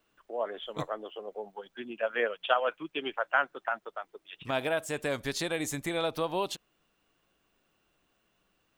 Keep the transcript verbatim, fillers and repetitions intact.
cuore, insomma, quando sono con voi. Quindi davvero ciao a tutti e mi fa tanto tanto tanto piacere. Ma grazie a te, è un piacere risentire la tua voce.